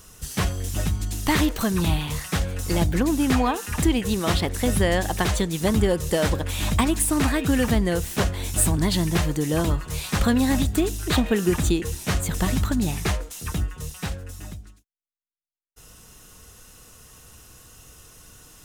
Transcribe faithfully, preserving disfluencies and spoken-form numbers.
Paris Première, La Blonde et moi, tous les dimanches à treize heures à partir du vingt-deux octobre. Alexandra Golovanov, son agenda vaut de l'or. Premier invité, Jean-Paul Gaultier, sur Paris Première.